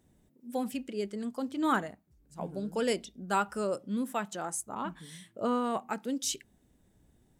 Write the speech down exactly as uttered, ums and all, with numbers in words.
vom fi prieteni în continuare sau uh-huh. buni colegi. Dacă nu faci asta, uh-huh. uh, atunci